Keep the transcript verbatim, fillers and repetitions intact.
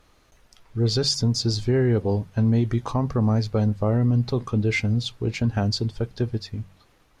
Resistance is variable and may be compromised by environmental conditions which enhance infectivity.